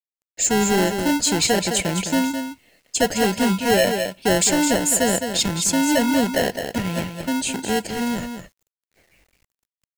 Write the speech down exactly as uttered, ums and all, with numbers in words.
输入昆曲社的全拼，就可以订阅有声有色、赏心悦目的大雅昆曲微刊了。